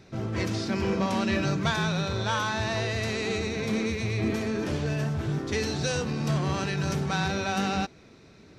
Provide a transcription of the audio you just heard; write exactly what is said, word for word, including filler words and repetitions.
It's the morning of my life. 'Tis the morning of my life.